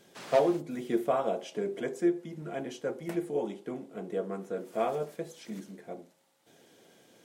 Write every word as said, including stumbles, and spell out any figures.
Tausendliche Fahrradstellplätze bieten eine stabile Vorrichtung, an der man sein Fahrrad festschließen kann.